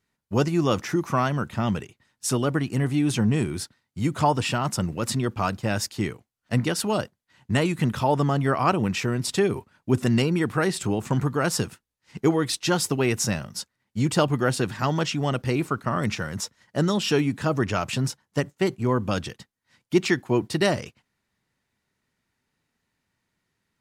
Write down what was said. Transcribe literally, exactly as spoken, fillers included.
Whether you love true crime or comedy, celebrity interviews or news, you call the shots on what's in your podcast queue. And guess what? Now you can call them on your auto insurance too with the Name Your Price tool from Progressive. It works just the way it sounds. You tell Progressive how much you want to pay for car insurance, and they'll show you coverage options that fit your budget. Get your quote today